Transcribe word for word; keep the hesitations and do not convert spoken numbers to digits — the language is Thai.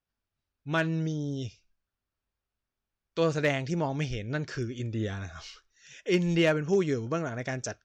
มันมีตัวแสดงที่มองไม่เห็นนั่นคืออินเดียนะครับอินเดียเป็นผู้อยู่เบื้องหลังในการจัด